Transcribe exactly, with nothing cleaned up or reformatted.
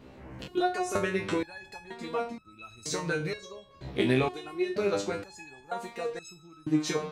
La Casa incluirá el cambio climático y la gestión del riesgo en el ordenamiento de las cuencas hidrográficas de su jurisdicción.